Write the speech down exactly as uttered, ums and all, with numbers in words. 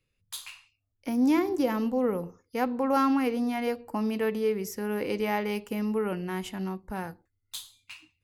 Ennyanja Mbulu yabbulwamu erinnya ly'ekkuumiro ly'ebisolo erya Lake Mbulu National Park.